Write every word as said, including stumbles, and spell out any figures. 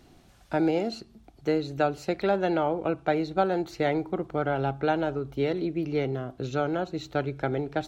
A més, des del segle dinou el País Valencià incorpora la Plana d'Utiel i Villena, zones històricament castellanes.